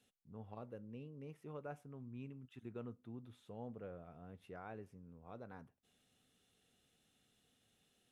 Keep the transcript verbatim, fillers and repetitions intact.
Não roda nem, nem se rodasse no mínimo, desligando tudo, sombra, anti-aliasing, não roda nada.